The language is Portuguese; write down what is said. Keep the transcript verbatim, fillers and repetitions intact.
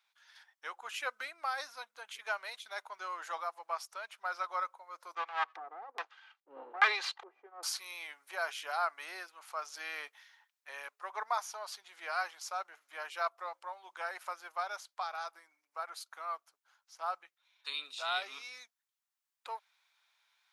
Eu curtia bem mais antigamente, né, quando eu jogava bastante, mas agora como eu tô dando uma parada, mais curtindo assim, viajar mesmo, fazer é, programação assim de viagem, sabe? Viajar pra, pra um lugar e fazer várias paradas em vários cantos, sabe? Entendi. Daí tô